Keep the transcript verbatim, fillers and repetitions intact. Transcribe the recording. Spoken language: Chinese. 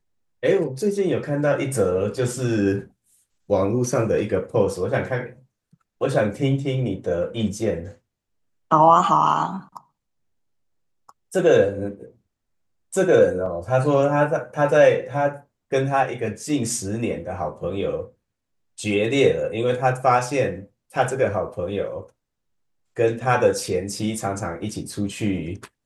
诶，我最近有看到一则就是网络上的一个 post，我想看，我想听听你的意见。好啊，好啊。这个人，这个人哦，他说他在他在他跟他一个近十年的好朋友决裂了，因为他发现他这个好朋友跟他的前妻常常一起出去，